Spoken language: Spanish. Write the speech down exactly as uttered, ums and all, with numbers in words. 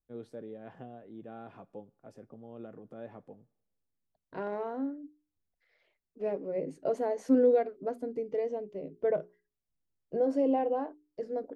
Me gustaría ir a Japón, hacer como la ruta de Japón. Ah, ya pues, o sea, es un lugar bastante interesante, pero no sé, la verdad, es una